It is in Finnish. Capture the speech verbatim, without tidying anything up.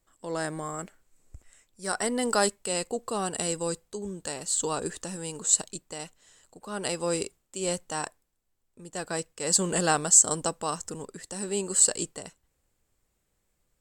olemaan. Ja ennen kaikkea kukaan ei voi tuntea sua yhtä hyvin kuin sä itse. Kukaan ei voi tietää, mitä kaikkea sun elämässä on tapahtunut yhtä hyvin kuin sä itse.